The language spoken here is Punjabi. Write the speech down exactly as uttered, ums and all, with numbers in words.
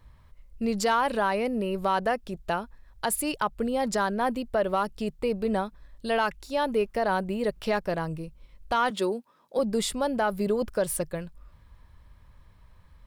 ਨਿਜਾਰ ਰਾਯਨ ਨੇ ਵਾਅਦਾ ਕੀਤਾ, ਅਸੀਂ ਆਪਣੀਆਂ ਜਾਨਾਂ ਦੀ ਪਰਵਾਹ ਕੀਤੇ ਬਿਨਾਂ ਲੜਾਕਿਆਂ ਦੇ ਘਰਾਂ ਦੀ ਰੱਖਿਆ ਕਰਾਂਗੇ, ਤਾਂ ਜੋ ਉਹ ਦੁਸ਼ਮਣ ਦਾ ਵਿਰੋਧ ਕਰ ਸਕਣ।